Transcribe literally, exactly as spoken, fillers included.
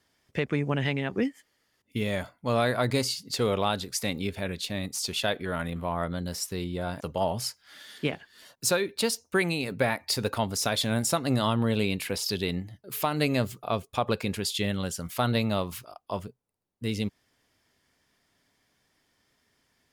people you want to hang out with. Yeah, well, I, I guess to a large extent you've had a chance to shape your own environment as the uh, the boss. Yeah. So just bringing it back to the conversation, and something I'm really interested in, funding of, of public interest journalism, funding of of these